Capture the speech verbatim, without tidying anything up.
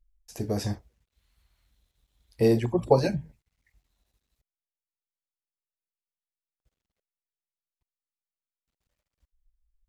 C'était passé. Et du coup, le troisième?